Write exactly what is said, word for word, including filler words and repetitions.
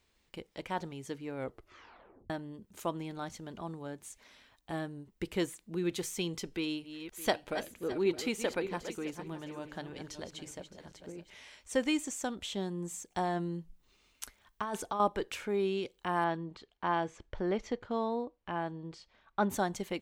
academies of Europe um, from the Enlightenment onwards. Um, because we were just seen to be separate. separate. We were two separate categories, and women were kind of intellectually separate category. So these assumptions, um, as arbitrary and as political and unscientific